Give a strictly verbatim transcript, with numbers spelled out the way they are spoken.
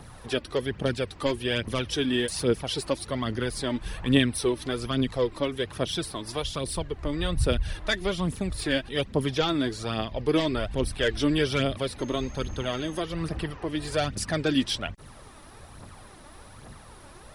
Dziadkowie, pradziadkowie walczyli z faszystowską agresją Niemców. Nazywanie kogokolwiek faszystą, zwłaszcza osoby pełniące tak ważną funkcję i odpowiedzialnych za obronę Polski, jak żołnierze Wojsk Obrony Terytorialnej, uważam takie wypowiedzi za skandaliczne.